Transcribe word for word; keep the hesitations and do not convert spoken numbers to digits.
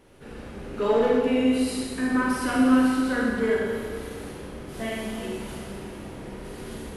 Golden Goose and my sunglasses are dim. Thank you.